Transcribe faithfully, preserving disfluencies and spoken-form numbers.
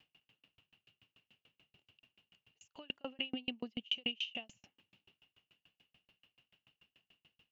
сколько времени будет через час